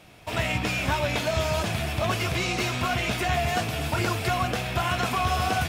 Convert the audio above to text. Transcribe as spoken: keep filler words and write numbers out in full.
Maybe how we love, or when you beat your bloody dead, where you going by the board?